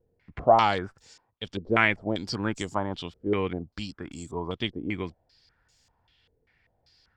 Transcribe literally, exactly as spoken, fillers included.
surprised if the Giants went into Lincoln Financial Field and beat the Eagles. I think the Eagles